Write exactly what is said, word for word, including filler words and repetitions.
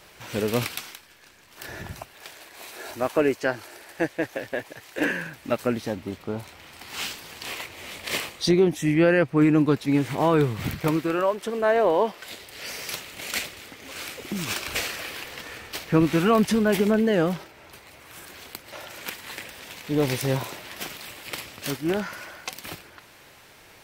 그리고 막걸리 잔 막걸리 잔도 있고요. 지금 주변에 보이는 것 중에서 아유 병들은 엄청나요. 병들은 엄청나게 많네요. 이거 보세요. 여기요